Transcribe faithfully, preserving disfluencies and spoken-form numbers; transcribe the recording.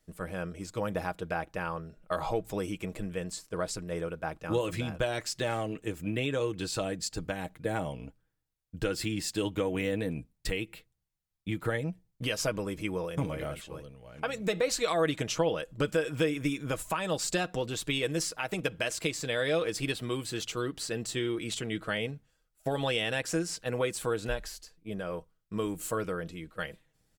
for him. He's going to have to back down, or hopefully he can convince the rest of NATO to back down. Well, if he that. backs down, if NATO decides to back down, does he still go in and take Ukraine? Yes, I believe he will anyway. Oh my gosh, well, then why? I mean, they basically already control it, but the, the, the, the final step will just be, and this, I think the best case scenario is he just moves his troops into eastern Ukraine, formally annexes, and waits for his next, you know, move further into Ukraine.